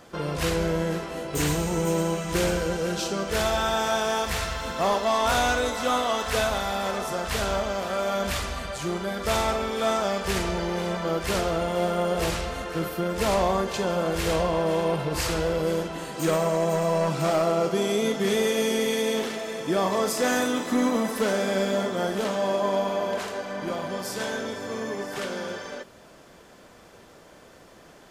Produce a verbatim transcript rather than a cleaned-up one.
رونده شدم آقا هر جا در زدم جون بر لب اومدم به فداک یا حسین یا حبیبی یا حسین کوفه یا یا حسین